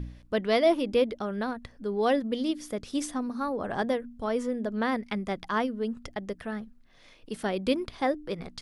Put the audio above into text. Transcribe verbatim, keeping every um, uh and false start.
But whether he did or not, the world believes that he somehow or other poisoned the man and that I winked at the crime. If I didn't help in it,